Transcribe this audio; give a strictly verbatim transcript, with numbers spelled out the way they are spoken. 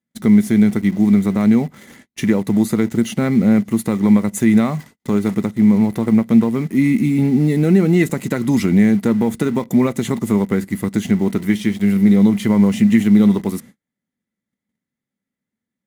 komisyjnym w takim głównym zadaniu, czyli autobusy elektryczne, plus ta aglomeracyjna, to jest jakby takim motorem napędowym i, i nie, no nie, nie jest taki tak duży, nie? Te, bo wtedy była akumulacja środków europejskich, faktycznie było te dwieście siedemdziesiąt milionów, dzisiaj mamy osiemdziesiąt milionów do pozyskania.